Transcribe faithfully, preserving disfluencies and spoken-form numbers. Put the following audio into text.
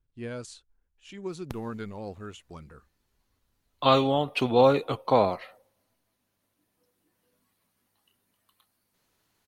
Yes, she was adorned in all her splendor. I want to buy a car.